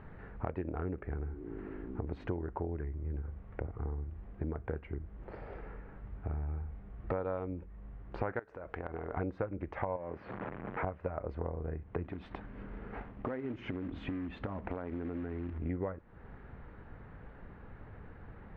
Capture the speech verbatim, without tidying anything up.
I didn't own a piano. I was still recording, you know, but um, in my bedroom. Uh, but um, so I go to that piano, and certain guitars have that as well. They they just great instruments. You start playing them, and they you write